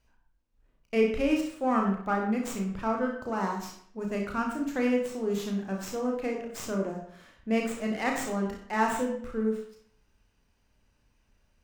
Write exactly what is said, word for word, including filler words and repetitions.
A paste formed by mixing powdered glass with a concentrated solution of silicate of soda makes an excellent acid-proof